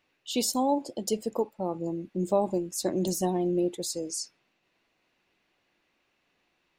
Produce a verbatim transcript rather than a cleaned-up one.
She solved a difficult problem involving certain design matrices.